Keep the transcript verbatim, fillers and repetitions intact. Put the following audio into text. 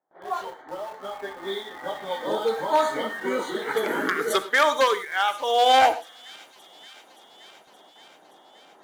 It's a field goal, you asshole!